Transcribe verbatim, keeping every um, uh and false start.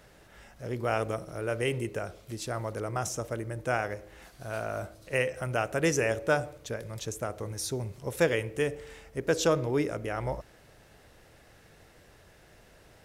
riguardo alla vendita, diciamo, della massa fallimentare eh, è andata deserta, cioè non c'è stato nessun offerente, e perciò noi abbiamo